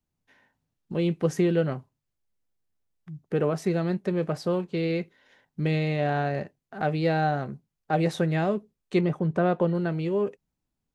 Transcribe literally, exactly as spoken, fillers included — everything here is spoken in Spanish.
Muy imposible o no. Pero básicamente me pasó que me ah, había, había soñado que me juntaba con un amigo